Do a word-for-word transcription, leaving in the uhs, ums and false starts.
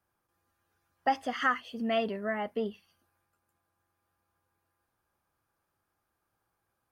Better hash is made of rare beef.